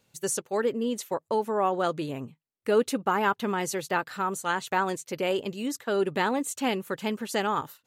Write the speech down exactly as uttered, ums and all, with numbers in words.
the support it needs for overall well-being. Go to bioptimizers dot com slash balance today and use code balance ten for ten percent off.